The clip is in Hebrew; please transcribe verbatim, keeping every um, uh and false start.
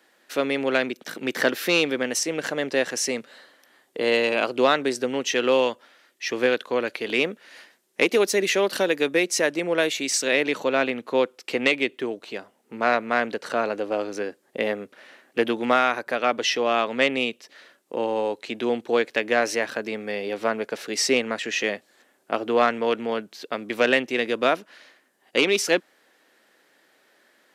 לפעמים אולי מת, מתחלפים ומנסים לחמם את היחסים. ארדואן בהזדמנות שלו שובר את כל הכלים. הייתי רוצה לשאול אותך לגבי צעדים אולי שישראל יכולה לנקוט כנגד טורקיה. מה, מה עמדתך על הדבר הזה? לדוגמה, הכרה בשואה הארמנית, או קידום פרויקט הגז יחד עם יוון וקפריסין, משהו שארדואן מאוד מאוד אמביוולנטי לגביו. האם לישראל